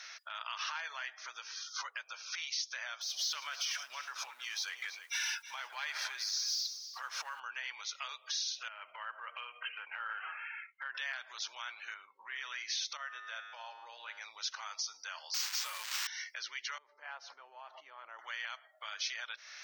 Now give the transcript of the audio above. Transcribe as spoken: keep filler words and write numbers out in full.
uh, a highlight for the for, at the feast to have so much wonderful music. And my wife is, her former name was Oakes, uh, Barbara Oakes, and her her dad was one who really started that ball rolling in Wisconsin Dells. So as we drove past Milwaukee on our way up, uh, she had a